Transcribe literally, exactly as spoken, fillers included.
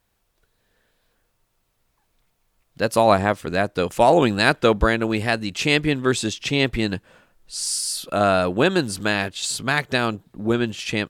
That's all I have for that, though. Following that, though, Brandon, we had the champion versus champion uh, women's match, SmackDown Women's Champ